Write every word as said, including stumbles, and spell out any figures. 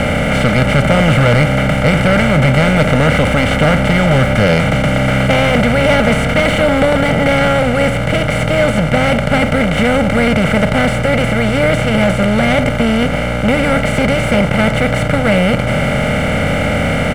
So get your thumbs ready. eight thirty will begin the commercial-free start to your workday. And we have a special moment now with Peekskill's bagpiper Joe Brady. For the past thirty-three years, he has led the New York City Saint Patrick's Parade.